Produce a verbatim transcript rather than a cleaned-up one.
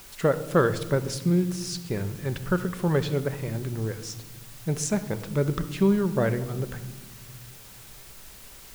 Struck first by the smooth skin and perfect formation of the hand and wrist, and second by the peculiar writing on the